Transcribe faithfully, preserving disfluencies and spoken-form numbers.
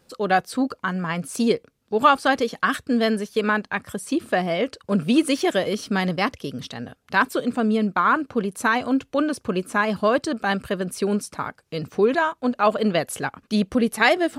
oder Zug an mein Ziel? Worauf sollte ich achten, wenn sich jemand aggressiv verhält? Und wie sichere ich meine Wertgegenstände? Dazu informieren Bahn, Polizei und Bundespolizei heute beim Präventionstag in Fulda und auch in Wetzlar. Die Polizei will